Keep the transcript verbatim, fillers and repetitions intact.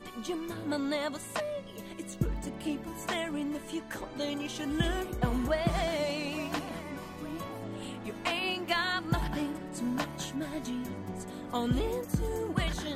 Did your mama never say it's rude to keep on staring? If you can't, then you should look away. You ain't got nothing to match my jeans on intuition.